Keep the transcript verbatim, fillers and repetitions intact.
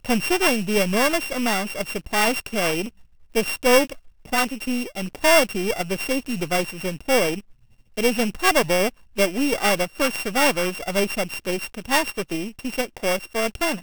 Considering the enormous amounts of supplies carried, the scope, quantity, and quality of the safety devices employed, it is improbable that we are the first survivors of a subspace catastrophe to set course for a planet.